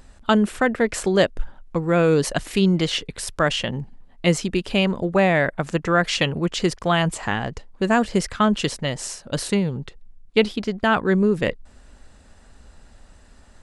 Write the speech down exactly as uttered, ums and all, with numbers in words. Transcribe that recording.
On Frederick's lip arose a fiendish expression, as he became aware of the direction which his glance had, without his consciousness, assumed. Yet he did not remove it.